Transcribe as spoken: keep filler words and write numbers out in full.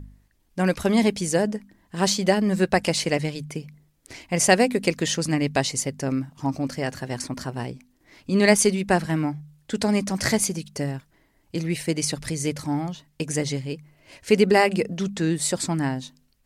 Dans le premier épisode, Rachida ne veut pas cacher la vérité. Elle savait que quelque chose n'allait pas chez cet homme, rencontré à travers son travail. Il ne la séduit pas vraiment, tout en étant très séducteur. Il lui fait des surprises étranges, exagérées, fait des blagues douteuses sur son âge.